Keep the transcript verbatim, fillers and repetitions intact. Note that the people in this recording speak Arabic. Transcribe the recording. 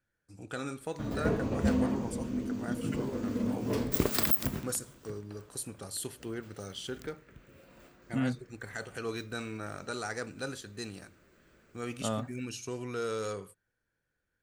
وكان الفضل ده كان واحد برضه صاحبي كان معايا في الشغل، كان هو ماسك القسم بتاع السوفت وير بتاع الشركه. كان عايز امم. يقول كان حياته حلوه جدا. ده اللي عجبني، ده اللي شدني يعني. ما بيجيش كل اه. يوم الشغل،